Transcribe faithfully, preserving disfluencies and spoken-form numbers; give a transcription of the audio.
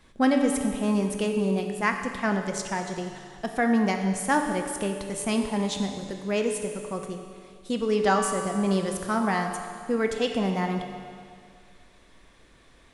One of his companions gave me an exact account of this tragedy, affirming that himself had escaped the same punishment with the greatest difficulty. He believed also that many of his comrades, who were taken in that encounter,